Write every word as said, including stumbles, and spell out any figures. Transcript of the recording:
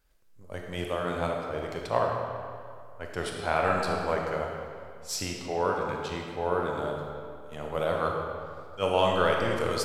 like me learning how to play the guitar. Like there's patterns of like a C chord and a G chord and a, you know, whatever. The longer I do those,